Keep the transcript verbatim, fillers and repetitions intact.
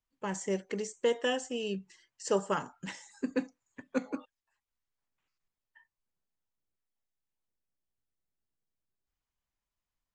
para hacer crispetas y sofá.